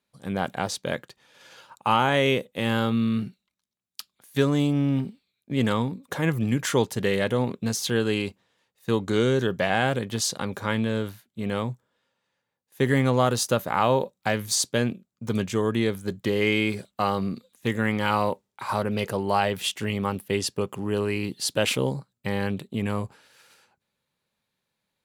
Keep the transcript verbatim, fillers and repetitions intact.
in that aspect. I am feeling, you know, kind of neutral today. I don't necessarily feel good or bad. I just, I'm kind of, you know, figuring a lot of stuff out. I've spent the majority of the day um, figuring out how to make a live stream on Facebook really special. And, you know,